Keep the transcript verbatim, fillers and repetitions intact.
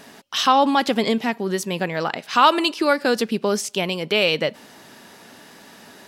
How much of an impact will this make on your life? How many Q R codes are people scanning a day that